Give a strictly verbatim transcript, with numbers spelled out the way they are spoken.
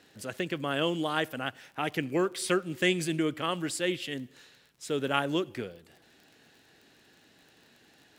As I think of my own life and I, I can work certain things into a conversation so that I look good.